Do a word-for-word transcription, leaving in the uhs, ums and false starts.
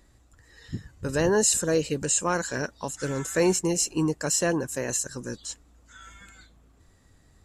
Bewenners freegje besoarge oft der oant finzenis yn 'e kazerne fêstige wurdt.